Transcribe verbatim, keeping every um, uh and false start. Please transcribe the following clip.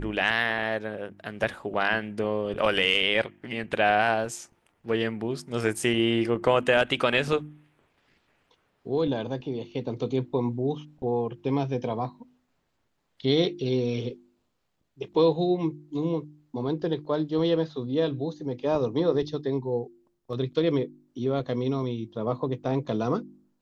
celular, andar jugando o leer mientras voy en bus. No sé si cómo te va a ti con eso. Uy, la verdad que viajé tanto tiempo en bus por temas de trabajo que eh, después hubo un, un momento en el cual yo ya me subía al bus y me quedaba dormido. De hecho, tengo otra historia. Me iba camino a mi trabajo que estaba en Calama